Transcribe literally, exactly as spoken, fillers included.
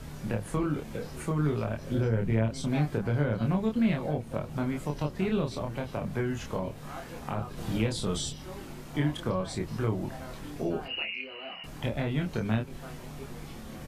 det full, fullödiga som inte behöver något mer offer. Men vi får ta till oss av detta budskap att Jesus utgav sitt blod. Och det är ju inte med